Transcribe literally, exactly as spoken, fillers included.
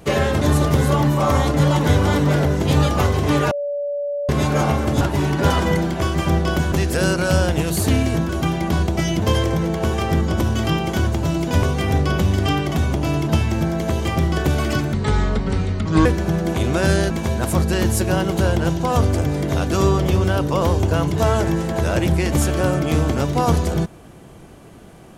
Che non te ne porta, ad ognuna può campare, la ricchezza che ognuna porta.